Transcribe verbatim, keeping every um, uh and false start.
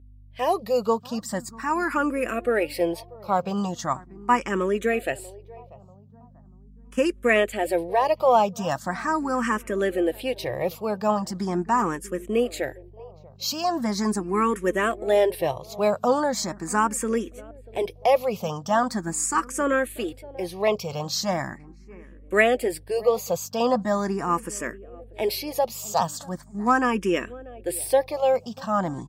How Google Keeps Its Power-Hungry Operations Carbon Neutral by Emily Dreyfus. Kate Brandt has a radical idea for how we'll have to live in the future if we're going to be in balance with nature. She envisions a world without landfills, where ownership is obsolete, and everything down to the socks on our feet is rented and shared. Brandt is Google's sustainability officer, and she's obsessed with one idea, the circular economy.